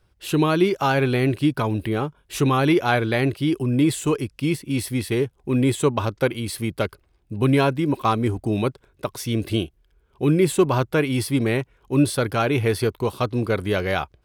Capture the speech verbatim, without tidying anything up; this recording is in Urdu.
شمالی آئرلینڈ کی کاؤنٹیاں شمالی آئرلینڈ کی انیس سو اکیس عیسوی سے انیس سو بہتر عیسوی تک بنیادی مقامی حکومت تقسیم تھیں انیس سو بہتر عیسوی میں ان سرکاری حیثیت کو ختم کر دیا گیا.